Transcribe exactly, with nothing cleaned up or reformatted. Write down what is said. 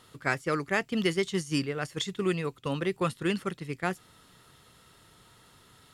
Au lucrat timp de zece zile, la sfârșitul lunii octombrie, construind fortificații